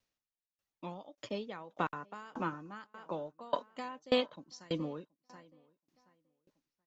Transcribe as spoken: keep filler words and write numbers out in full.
我屋企有爸爸媽媽、哥哥、家姐同細妹